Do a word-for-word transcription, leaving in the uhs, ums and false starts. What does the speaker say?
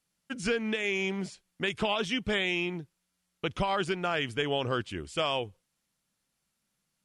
Words and names may cause you pain, but cars and knives, they won't hurt you. So